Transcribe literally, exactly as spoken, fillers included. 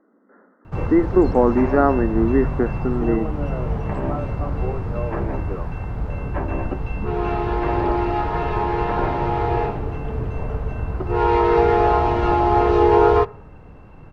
Please look for Lisa when you reach Preston Lane.